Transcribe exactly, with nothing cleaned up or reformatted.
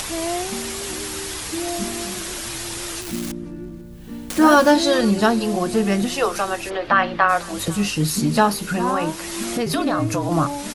对啊，但是你知道英国这边就是有专门针对大一、大二同学去实习，叫 Spring Week， 也就两周嘛。